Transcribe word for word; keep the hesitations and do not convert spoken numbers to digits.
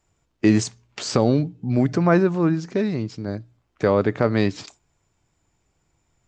Eles são muito mais evoluídos que a gente, né? Teoricamente.